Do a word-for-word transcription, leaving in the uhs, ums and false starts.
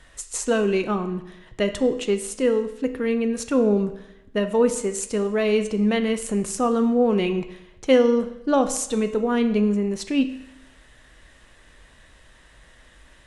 Slowly on, their torches still flickering in the storm, their voices still raised in menace and solemn warning, till, lost amid the windings in the street,